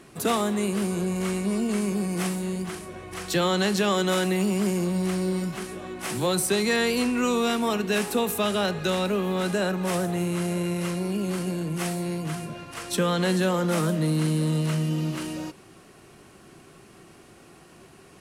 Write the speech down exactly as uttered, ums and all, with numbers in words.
تانی جان جانانی، واسه این روح مرده تو فقط دارو و درمانی. جان جانانی